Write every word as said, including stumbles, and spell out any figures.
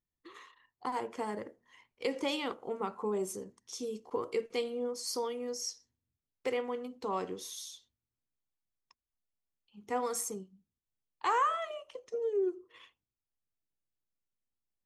Ai, cara, eu tenho uma coisa que co- eu tenho sonhos premonitórios. Então, assim. Ai, que tudo!